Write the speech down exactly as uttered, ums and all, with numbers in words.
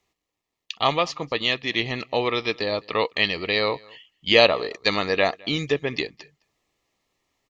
Ambas compañías dirigen obras de teatro en hebreo y árabe de manera independiente.